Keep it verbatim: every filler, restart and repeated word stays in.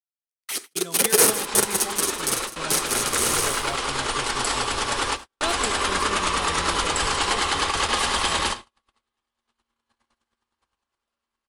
you know, mirrors on the twenty-fourth Street. So I'm watching my Christmas season.